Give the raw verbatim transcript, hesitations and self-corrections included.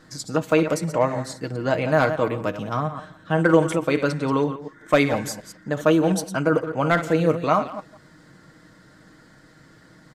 ரெசிஸ்டன்ஸாக five percent tolerance இருந்ததா என்ன அர்த்தம் அப்படின்னு பார்த்தீங்கன்னா ஹண்ட்ரட் ஓம்ஸில் ஃபைவ் பர்சன்ட் எவ்வளோ ஃபைவ் ஓம்ஸ். இந்த five ohms hundred one not ஃபைவும் இருக்கலாம்,